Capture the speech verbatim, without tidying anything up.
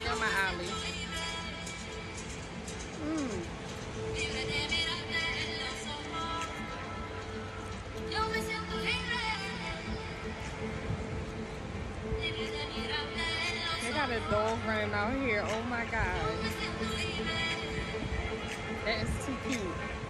Sama Ali. Hmm. They got a dog running out here. Oh my God. That is too cute.